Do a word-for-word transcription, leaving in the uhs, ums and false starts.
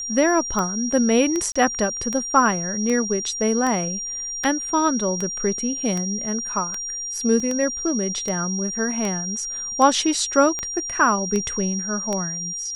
Thereupon the maiden stepped up to the fire near which they lay, and fondled the pretty hen and cock, smoothing their plumage down with her hands, while she stroked the cow between her horns.